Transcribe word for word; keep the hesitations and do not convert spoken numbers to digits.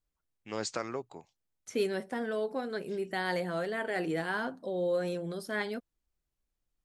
No es tan loco. Sí, no es tan loco no- ni tan alejado de la realidad o en unos años.